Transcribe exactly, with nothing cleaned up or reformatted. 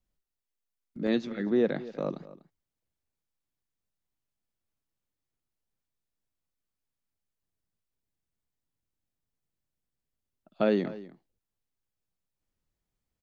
بنسبة كبيرة فعلا. ايوه.